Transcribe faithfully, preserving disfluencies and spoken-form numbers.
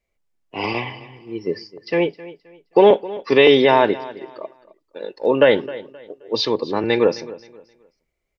ええ、いいですね。ちなみに、このプレイヤー歴っていうか、えーとオンラインのお仕事何年ぐらいするんですか？